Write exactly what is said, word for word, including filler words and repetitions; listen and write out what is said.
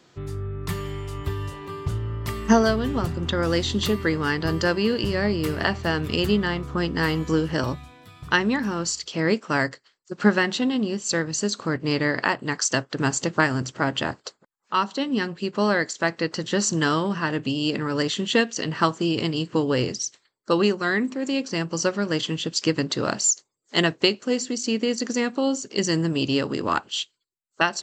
Hello and welcome to Relationship Rewind on W E R U F M eighty-nine point nine Blue Hill. I'm your host, Carrie Clark, the Prevention and Youth Services Coordinator at Next Step Domestic Violence Project. Often, young people are expected to just know how to be in relationships in healthy and equal ways, but we learn through the examples of relationships given to us. And a big place we see these examples is in the media we watch. That's